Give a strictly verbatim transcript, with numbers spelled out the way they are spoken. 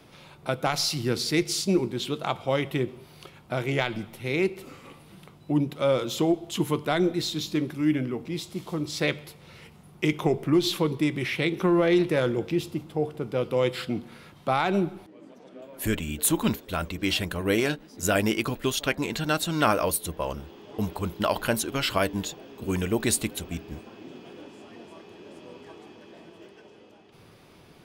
das Sie hier setzen, und es wird ab heute Realität. Und so zu verdanken ist es dem grünen Logistikkonzept EcoPlus von D B Schenker Rail, der Logistiktochter der Deutschen Bahn. Für die Zukunft plant D B Schenker Rail, seine EcoPlus-Strecken international auszubauen, um Kunden auch grenzüberschreitend grüne Logistik zu bieten.